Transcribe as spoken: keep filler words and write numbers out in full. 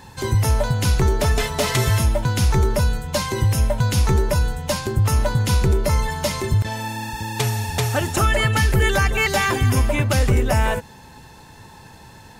हर छोड़े मन से लागेला मुके बड़ी लाज।